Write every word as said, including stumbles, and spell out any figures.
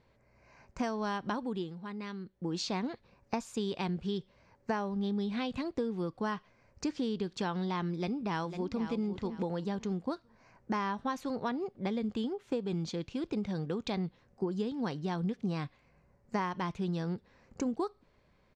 Theo uh, báo Bưu điện Hoa Nam buổi sáng ét xê em pê, vào ngày mười hai tháng tư vừa qua, trước khi được chọn làm lãnh đạo Vụ Thông tin thuộc Bộ Ngoại giao Trung Quốc, bà Hoa Xuân Oánh đã lên tiếng phê bình sự thiếu tinh thần đấu tranh của giới ngoại giao nước nhà. Và bà thừa nhận Trung Quốc